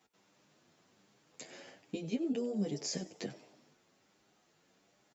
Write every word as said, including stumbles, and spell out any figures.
едим дома рецепты